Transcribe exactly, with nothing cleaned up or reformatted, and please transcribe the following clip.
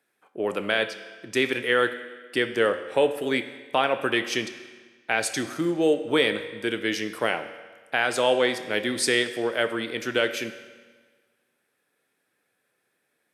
Or the Met, David and Eric give their hopefully final predictions as to who will win the division crown. As always, and I do say it for every introduction,